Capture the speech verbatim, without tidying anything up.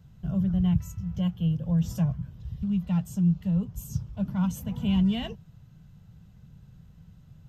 over the next decade or so. We've got some goats across the canyon.